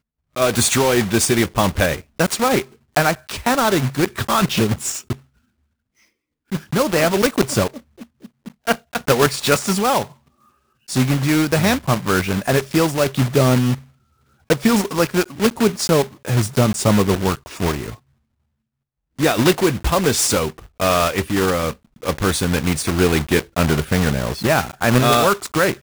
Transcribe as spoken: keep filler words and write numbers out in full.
uh, destroyed the city of Pompeii. That's right. And I cannot in good conscience. No, they have a liquid soap that works just as well. So you can do the hand pump version, and it feels like you've done... It feels like the liquid soap has done some of the work for you. Yeah, liquid pumice soap, uh, if you're a, a person that needs to really get under the fingernails. Yeah, I mean, uh, it works great.